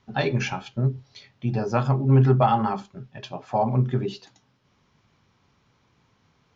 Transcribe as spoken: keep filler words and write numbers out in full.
Eigenschaften, die der Sache unmittelbar anhaften, etwa Form und Gewicht.